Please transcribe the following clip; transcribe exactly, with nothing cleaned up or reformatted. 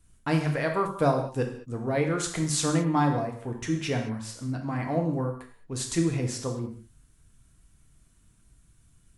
I have ever felt that the writers concerning my life were too generous and that my own work was too hastily